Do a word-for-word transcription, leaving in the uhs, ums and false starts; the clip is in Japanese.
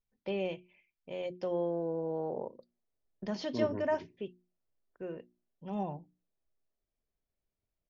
で、えっと、ナショうん、ジオグラフうん、ィックの、